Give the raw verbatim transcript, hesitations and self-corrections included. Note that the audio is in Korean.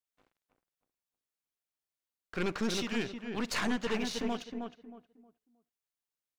그러면 그 씨를 우리 자녀들에게 심어줘.